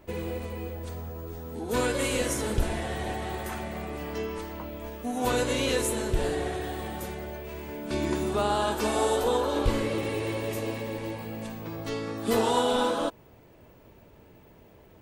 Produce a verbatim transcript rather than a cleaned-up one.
Worthy is the Lamb. Worthy is the Lamb. You are holy. Holy.